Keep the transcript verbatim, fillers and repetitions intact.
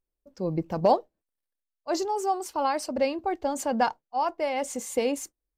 YouTube, tá bom? Hoje nós vamos falar sobre a importância da O D S seis